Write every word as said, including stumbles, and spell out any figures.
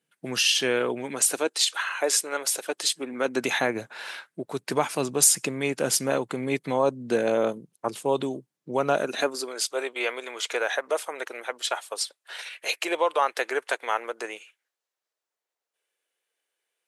ومش وما استفدتش، حاسس ان انا ما استفدتش بالمادة دي حاجة، وكنت بحفظ بس كمية اسماء وكمية مواد آه، على الفاضي و... وانا الحفظ بالنسبة لي بيعمل لي مشكلة، احب افهم لكن ما احبش احفظ. احكي لي برضو عن تجربتك مع المادة دي.